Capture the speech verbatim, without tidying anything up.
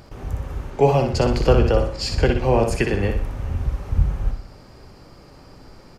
ご飯ちゃんと食べた？しっかりパワーつけてね。